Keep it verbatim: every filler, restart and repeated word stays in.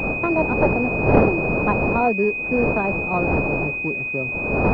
And then after connecting by all the two sides all successful as well.